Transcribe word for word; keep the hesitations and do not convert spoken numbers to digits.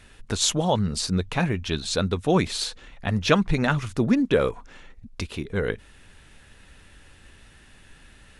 The swans and the carriages and the voice and jumping out of the window. Dickie er